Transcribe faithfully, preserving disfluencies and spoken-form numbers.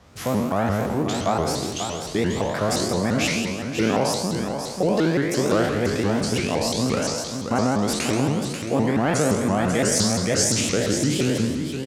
Von meiner Wut aus den Podcast der Menschen im Osten und den Weg zur Gleichberechtigung zwischen Osten und West. Mein Name ist Kuhn und gemeinsam mit meinen Gästen und Gästen spreche ich